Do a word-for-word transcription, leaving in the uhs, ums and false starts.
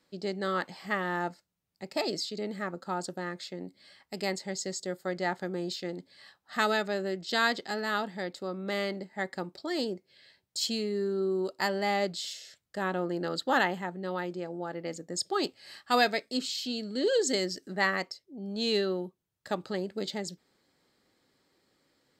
She did not have a case. She didn't have a cause of action against her sister for defamation. However, the judge allowed her to amend her complaint to allege God only knows what. I have no idea what it is at this point. However, if she loses that new complaint, which has